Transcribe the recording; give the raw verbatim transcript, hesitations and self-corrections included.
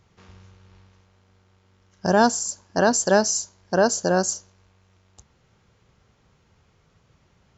раз раз раз раз раз